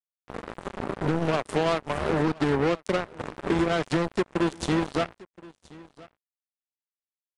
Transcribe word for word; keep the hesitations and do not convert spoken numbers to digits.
de uma forma ou de outra, e a gente precisa